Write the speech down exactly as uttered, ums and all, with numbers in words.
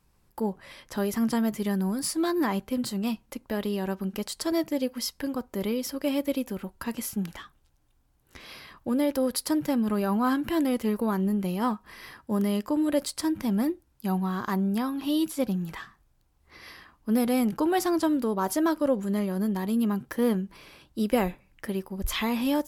꼭 저희 상점에 들여놓은 수많은 아이템 중에 특별히 여러분께 추천해드리고 싶은 것들을 소개해드리도록 하겠습니다. 오늘도 추천템으로 영화 한 편을 들고 왔는데요. 오늘 꾸물의 추천템은 영화 안녕 헤이즐입니다. 오늘은 꾸물 상점도 마지막으로 문을 여는 날이니만큼 이별 그리고 잘 헤어진